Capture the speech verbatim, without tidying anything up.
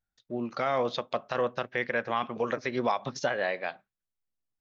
School का, वो सब पत्थर वत्थर फेंक रहे थे वहां पे, बोल रहे थे कि वापस आ जाएगा।